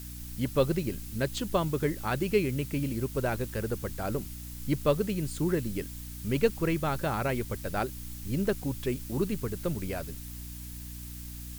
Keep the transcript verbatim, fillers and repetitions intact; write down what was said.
இப்பகுதியில் நச்சுப் பாம்புகள் அதிக எண்ணிக்கையில் இருப்பதாகக் கருதப்பட்டாலும், இப்பகுதியின் சூழலியல் மிகக் குறைவாக ஆராயப்பட்டதால் இந்தக் கூற்றை உறுதிப்படுத்த முடியாது.